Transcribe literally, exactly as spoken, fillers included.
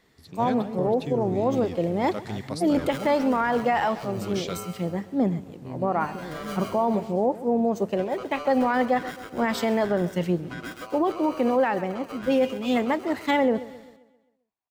استقامة الحروف والرموز والكلمات اللي بتحتاج معالجة أو تنظيم الاستفادة منها. يبقى عبارة عن أرقام وحروف ورموز وكلمات بتحتاج معالجة وعشان نقدر نستفيد منها. وبرضه ممكن نقول على البيانات ديت إن هي المادة الخام اللي